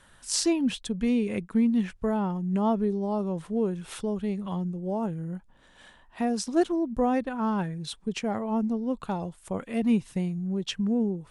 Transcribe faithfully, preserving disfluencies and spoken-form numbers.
It seems to be a greenish-brown, knobby log of wood floating on the water, has little bright eyes which are on the lookout for anything which moves.